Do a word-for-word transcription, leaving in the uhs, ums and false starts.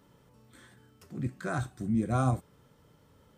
Policarpo mirava